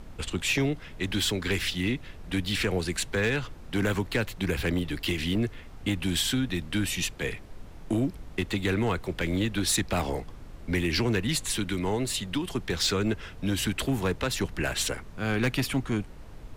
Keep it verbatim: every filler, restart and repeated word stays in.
L'instruction et de son greffier, de différents experts, de l'avocate de la famille de Kevin et de ceux des deux suspects. O est également accompagné de ses parents. Mais les journalistes se demandent si d'autres personnes ne se trouveraient pas sur place. Euh, la question que